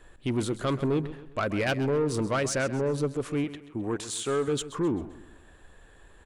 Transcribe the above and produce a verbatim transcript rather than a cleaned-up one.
He was accompanied by the admirals and vice-admirals of the fleet who were to serve as crew.